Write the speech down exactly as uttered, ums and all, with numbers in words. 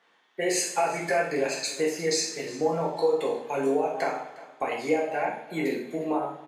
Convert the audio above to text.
Es hábitat de las especies el mono coto alouatta palliata y del puma